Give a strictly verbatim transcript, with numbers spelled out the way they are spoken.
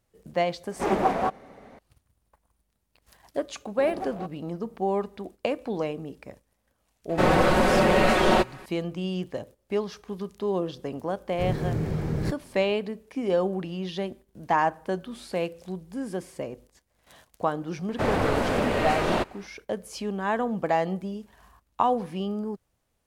desta semana. A descoberta do vinho do Porto é polémica. Uma pessoa defendida pelos produtores da Inglaterra refere que a origem data do século dezassete, quando os mercadores britânicos adicionaram brandy ao vinho